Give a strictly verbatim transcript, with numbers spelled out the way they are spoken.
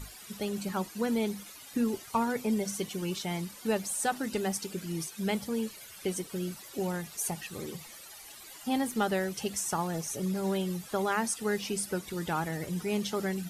thing to help women who are in this situation, who have suffered domestic abuse mentally, physically, or sexually. Hannah's mother takes solace in knowing the last words she spoke to her daughter and grandchildren